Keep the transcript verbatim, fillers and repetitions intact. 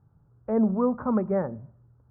and will come again.